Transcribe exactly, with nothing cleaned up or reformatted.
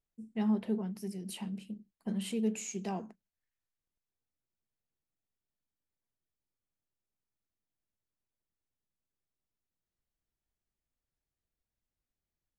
然后推广自己的产品，可能是一个渠道吧。